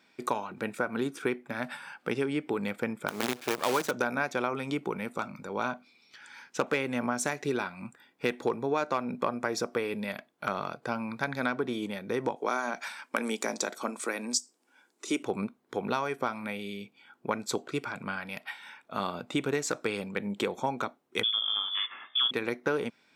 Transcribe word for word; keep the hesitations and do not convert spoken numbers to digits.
ก่อนเป็น Family Trip นะไปเที่ยวญี่ปุ่นเนี่ยเป็น Family Trip เอาไว้สัปดาห์หน้าจะเล่าเรื่องญี่ปุ่นให้ฟังแต่ว่าสเปนเนี่ยมาแทรกทีหลังเหตุผลเพราะว่าตอนตอนไปสเปนเนี่ยเอ่อทางท่านคณบดีเนี่ยได้บอกว่ามันมีการจัดคอนเฟรนซ์ที่ผมผมเล่าให้ฟังในวันศุกร์ที่ผ่านมาเนี่ยเอ่อที่ประเทศสเปนเป็นเกี่ยวข้องกับ Director